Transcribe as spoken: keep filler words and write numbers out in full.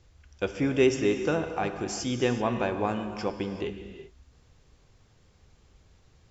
A few days later, I could see them one by one dropping dead.